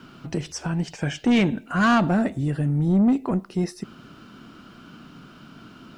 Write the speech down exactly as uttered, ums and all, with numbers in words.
konnte ich zwar nicht verstehen, aber ihre Mimik und Gestik